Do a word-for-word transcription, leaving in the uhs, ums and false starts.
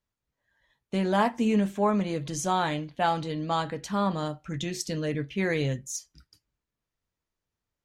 They lack the uniformity of design found in magatama produced in later periods.